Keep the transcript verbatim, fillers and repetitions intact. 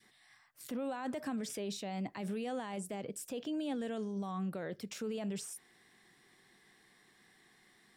Throughout the conversation, I've realized that it's taking me a little longer to truly understand